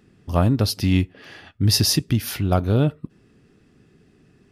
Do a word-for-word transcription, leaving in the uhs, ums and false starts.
rein, dass die Mississippi-Flagge